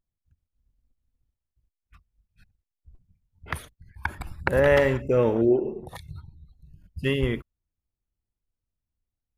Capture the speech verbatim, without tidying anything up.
É, então, o, sim,